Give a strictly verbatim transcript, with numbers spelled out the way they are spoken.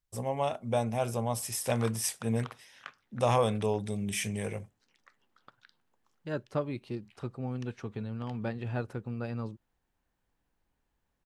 ama ben her zaman sistem ve disiplinin daha önde olduğunu düşünüyorum. Ya tabii ki takım oyunu da çok önemli ama bence her takımda en az